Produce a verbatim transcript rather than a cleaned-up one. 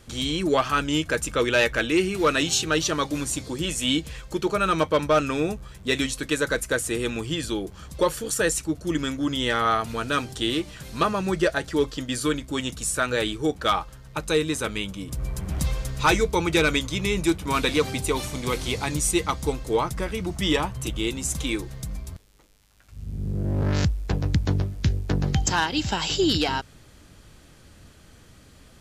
Gi wahami katika wilaya Kalehe wanaishi maisha magumu siku hizi kutokana na mapambano yaliyojitokeza katika sehemu hizo. Kwa fursa ya sikukuu ulimwenguni ya mwanamke, mama moja akiwa ukimbizoni kwenye kisanga ya Ihoka ataeleza mengi. Hayo pamoja na mengine ndio tumewaandalia kupitia ufundi wake Anise Akonkoa. Karibu pia, tegeni sikio. Taarifa hii ya